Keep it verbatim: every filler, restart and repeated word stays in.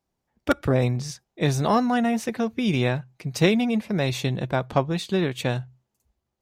BookBrains is an online encyclopedia containing information about published literature.